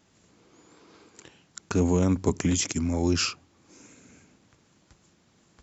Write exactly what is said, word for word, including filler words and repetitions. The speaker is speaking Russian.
квн по кличке малыш